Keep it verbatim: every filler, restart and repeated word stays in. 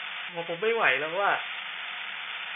ผมไม่ไหวแล้วว่า